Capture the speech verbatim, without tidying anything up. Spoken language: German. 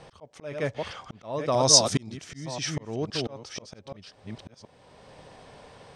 pflegen kann. Und all das findet physisch vor Ort statt. Das hat mit